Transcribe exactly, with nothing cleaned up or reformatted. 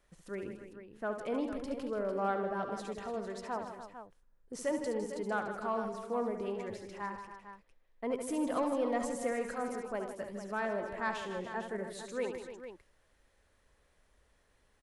three. Felt any particular alarm about Mister Tulliver's health. The symptoms did not recall his former dangerous attack, and it seemed only a necessary consequence that his violent passion and effort of strength